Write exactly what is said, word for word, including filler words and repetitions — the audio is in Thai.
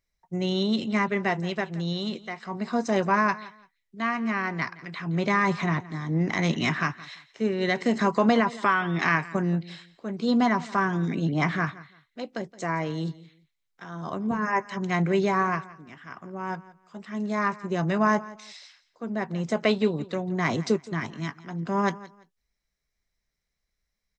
นี้งานเป็นแบบนี้แบบนี้แต่เขาไม่เข้าใจว่าหน้างานอ่ะมันทำไม่ได้ขนาดนั้นอะไรอย่างเงี้ยค่ะคือแล้วคือเขาก็ไม่รับฟังอ่าคนคนที่ไม่รับฟังอย่างเงี้ยค่ะไม่เปิดใจเอ่ออ้นว่าทำงานด้วยยากอย่างเงี้ยค่ะอ้นว่าค่อนข้างยากทีเดียวไม่ว่าคนแบบนี้จะไปอยู่ตรงไหนจุดไหนเนี่ยมันก็